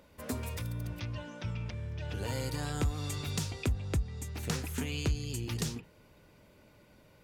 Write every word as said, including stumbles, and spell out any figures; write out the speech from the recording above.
Lay down for freedom.